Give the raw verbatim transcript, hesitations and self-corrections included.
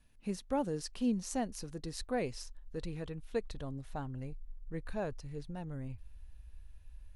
His brother's keen sense of the disgrace that he had inflicted on the family recurred to his memory.